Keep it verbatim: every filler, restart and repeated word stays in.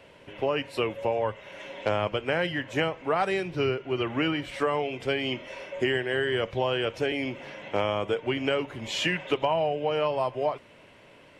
played so far. Uh, but now you're jumped right into it with a really strong team here in area play, a team uh, that we know can shoot the ball well. I've watched